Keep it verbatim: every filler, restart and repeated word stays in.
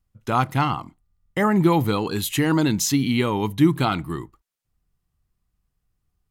dot com. Aaron Govil is Chairman and C E O of Dukon Group.